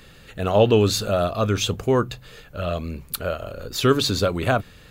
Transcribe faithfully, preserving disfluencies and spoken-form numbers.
and all those uh, other support um, uh, services that we have.